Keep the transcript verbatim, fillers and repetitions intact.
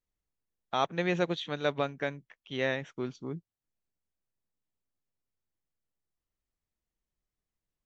आपने भी ऐसा कुछ मतलब बंक अंक किया है स्कूल स्कूल?